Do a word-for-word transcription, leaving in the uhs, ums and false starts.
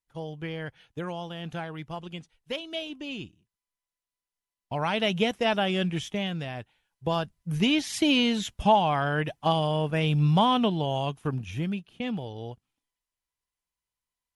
Colbert, they're all anti-Republicans. They may be. All right, I get that. I understand that. But this is part of a monologue from Jimmy Kimmel